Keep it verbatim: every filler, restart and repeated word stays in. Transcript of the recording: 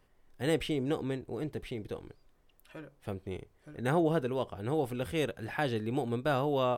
انا بشيء بنؤمن وانت بشيء بتؤمن. حلو. فهمتني؟ حلو. انه هو هذا الواقع، انه هو في الاخير الحاجه اللي مؤمن بها هو